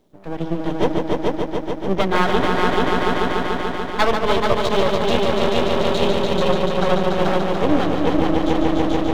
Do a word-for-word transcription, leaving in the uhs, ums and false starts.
வருகின்றது. இந்த நாளில் அவர்களை பற்றிய